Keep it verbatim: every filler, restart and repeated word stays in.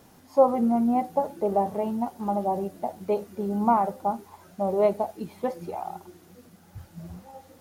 Sobrino nieto de la reina Margarita de Dinamarca, Noruega y Suecia.